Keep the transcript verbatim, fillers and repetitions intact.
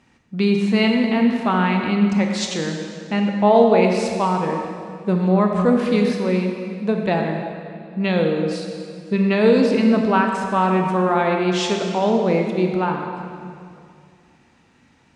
Be thin and fine in texture, and always spotted, the more profusely, the better. Nose. The nose in the black spotted variety should always be black.